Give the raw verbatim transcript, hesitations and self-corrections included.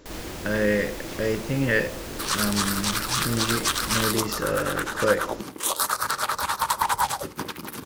I I think that um music nowadays are quite